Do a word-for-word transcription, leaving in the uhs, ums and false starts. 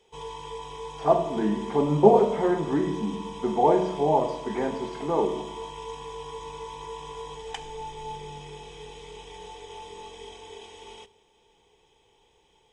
Suddenly, for no apparent reason, the boy's horse began to slow.